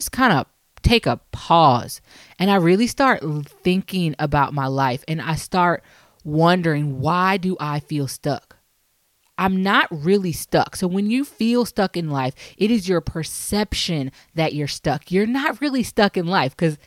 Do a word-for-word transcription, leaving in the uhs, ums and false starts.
just kind of take a pause and I really start thinking about my life, and I start wondering, why do I feel stuck? I'm not really stuck. So when you feel stuck in life, it is your perception that you're stuck. You're not really stuck in life, because